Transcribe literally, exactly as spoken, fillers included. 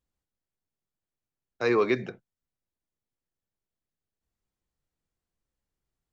ايوه جدا.